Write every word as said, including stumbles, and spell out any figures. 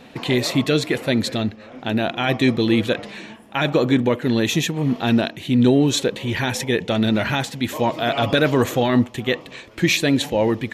the case. He does get things done, and I, I do believe that I've got a good working relationship with him, and that he knows that he has to get it done, and there has to be for, a, a bit of a reform to get push things forward. Because